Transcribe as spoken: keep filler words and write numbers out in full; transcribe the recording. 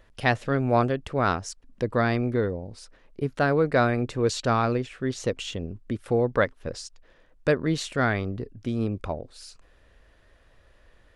Catherine wanted to ask the Graham girls if they were going to a stylish reception before breakfast, but restrained the impulse.